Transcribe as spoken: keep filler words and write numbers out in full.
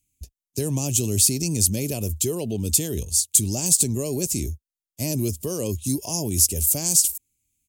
Their modular seating is made out of durable materials to last and grow with you. And with Burrow, you always get fast,